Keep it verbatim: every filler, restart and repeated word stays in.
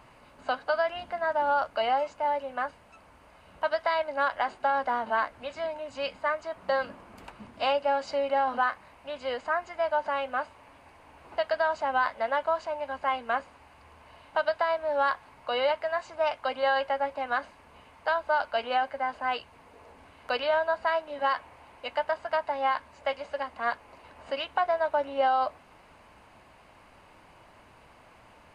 ソフトドリンクなどをご用意しております。パブタイムのラストオーダーはにじゅうにじさんじゅっぷん、営業終了はにじゅうさんじでございます。食堂車はななごうしゃにございます。パブタイムはご予約なしでご利用いただけます。どうぞご利用ください。ご利用の際には浴衣姿や下着姿、スリッパでのご利用